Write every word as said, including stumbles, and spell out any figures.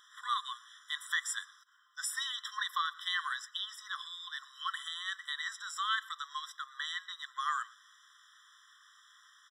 problem and fix it. The C A twenty-five camera is easy to hold in one hand and is designed for the most demanding environment.